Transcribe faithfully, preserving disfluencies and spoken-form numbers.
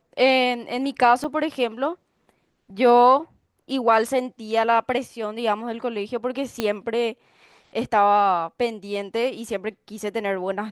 En, en mi caso, por ejemplo, yo igual sentía la presión, digamos, del colegio porque siempre estaba pendiente y siempre quise tener buenas